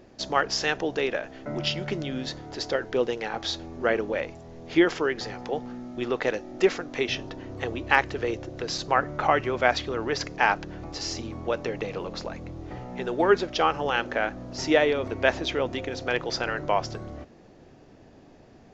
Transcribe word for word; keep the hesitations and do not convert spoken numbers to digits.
smart sample data, which you can use to start building apps right away. Here, for example, we look at a different patient and we activate the Smart Cardiovascular Risk app to see what their data looks like. In the words of John Halamka, C I O of the Beth Israel Deaconess Medical Center in Boston,